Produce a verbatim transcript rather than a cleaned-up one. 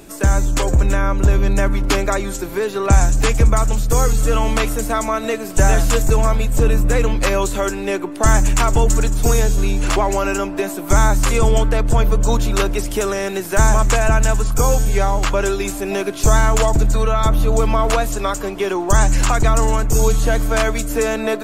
Sides was broke, but now I'm living everything I used to visualize. Thinking about them stories still don't make sense how my niggas died. That shit still haunt me to this day, them L's hurt a nigga pride. How both of the twins leave, while one of them didn't survive. Still want that point for Gucci, look, it's killing in his eyes. My bad, I never scope y'all, but at least a nigga tried. Walking through the option with my West and I couldn't get a ride. I gotta run through a check for every tear nigga